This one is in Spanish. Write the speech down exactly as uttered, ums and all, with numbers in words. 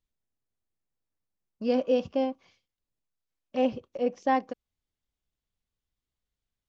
Y es, es que es exacto.